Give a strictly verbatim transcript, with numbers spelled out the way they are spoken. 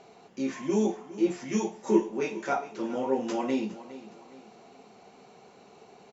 If you if you could wake up tomorrow morning